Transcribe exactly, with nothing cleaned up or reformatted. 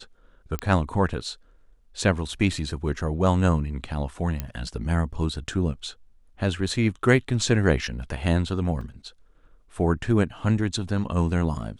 the calochortus, several species of which are well known in California as the Mariposa tulips, has received great consideration at the hands of the Mormons, for to it hundreds of them owe their lives.